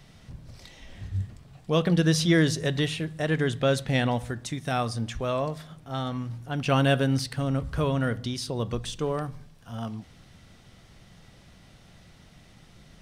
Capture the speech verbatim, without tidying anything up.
Welcome to this year's edition, Editor's Buzz panel for two thousand twelve. Um, I'm John Evans, co-owner of Diesel, a bookstore. Um,